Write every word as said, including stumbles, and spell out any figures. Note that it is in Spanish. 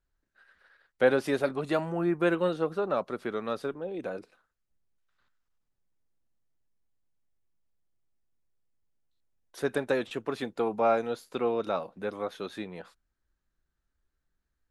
Pero si es algo ya muy vergonzoso, no, prefiero no hacerme viral. Setenta y ocho por ciento va de nuestro lado, del raciocinio.